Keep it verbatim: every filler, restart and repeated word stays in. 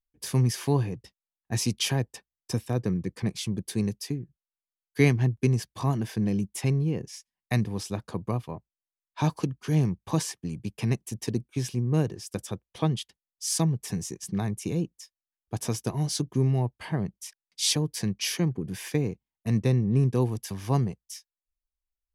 from his forehead as he tried to fathom the connection between the two. Graham had been his partner for nearly ten years and was like a brother. How could Graham possibly be connected to the grisly murders that had plunged Somerton since ninety-eight? But as the answer grew more apparent, Shelton trembled with fear and then leaned over to vomit.